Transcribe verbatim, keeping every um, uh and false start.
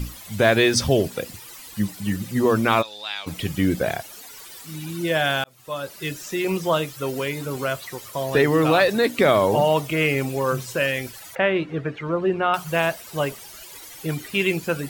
that is holding. You you you are not allowed to do that. Yeah, but it seems like the way the refs were calling, they were letting it go all game. Were saying, "Hey, if it's really not that like impeding to the